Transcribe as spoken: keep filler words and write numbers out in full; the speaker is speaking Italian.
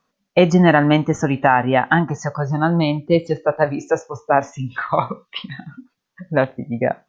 È generalmente solitaria, anche se occasionalmente sia stata vista spostarsi in coppia. La figa.